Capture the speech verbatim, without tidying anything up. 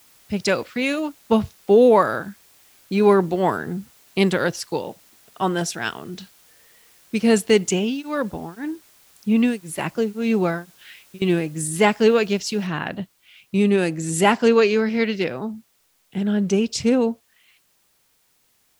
picked out for you before you were born into Earth School on this round. Because the day you were born, you knew exactly who you were. You knew exactly what gifts you had. You knew exactly what you were here to do. And on day two,